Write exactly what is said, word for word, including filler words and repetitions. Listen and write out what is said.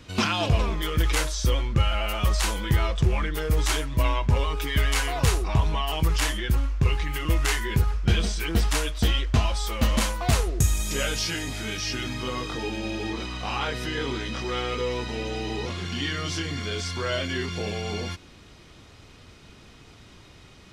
How I'm gonna catch some bass? Only got twenty minutes in my bucket. I'm I'm a jiggin', hooking to a biggin'. This is pretty awesome. Catching fish in the cold, I feel incredible using this brand new pole.